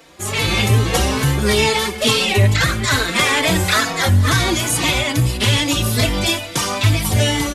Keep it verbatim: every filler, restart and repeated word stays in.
Little Peter uh-uh, had an uh upon his hand, and he flicked it and it flew.